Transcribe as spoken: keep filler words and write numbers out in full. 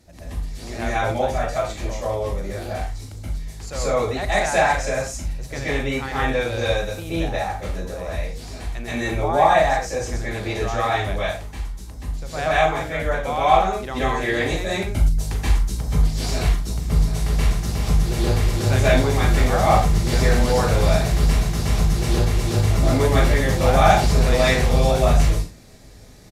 You have multi-touch control over the effect. So the x-axis is going to be kind of the, the feedback of the delay, and then the y-axis is going to be the dry and wet. So if I have my finger at the bottom, you don't hear anything. As I move my finger up, you hear more delay. If I move my finger to the left, the delay is a little less.